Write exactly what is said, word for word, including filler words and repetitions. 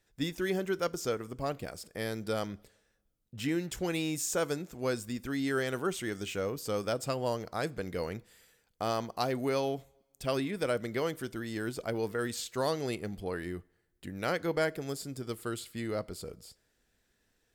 the three hundredth episode of the podcast. And um, June twenty-seventh was the three-year anniversary of the show, so that's how long I've been going. Um, I will tell you that I've been going for three years. I will very strongly implore you, do not go back and listen to the first few episodes.